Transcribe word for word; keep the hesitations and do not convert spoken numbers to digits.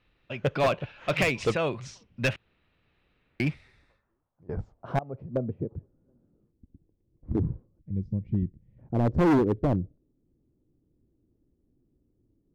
Like God. Okay, the, so the yes. How much is membership? And it's not cheap. And I'll tell you what they've done.